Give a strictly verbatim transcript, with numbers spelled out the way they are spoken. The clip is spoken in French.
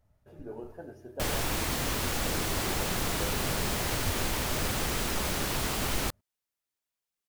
Le retrait de cet amendement.